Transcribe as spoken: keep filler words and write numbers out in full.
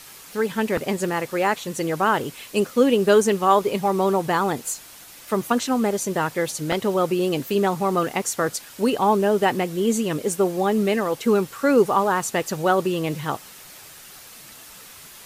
three hundred enzymatic reactions in your body, including those involved in hormonal balance. From functional medicine doctors to mental well-being and female hormone experts, we all know that magnesium is the one mineral to improve all aspects of well-being and health.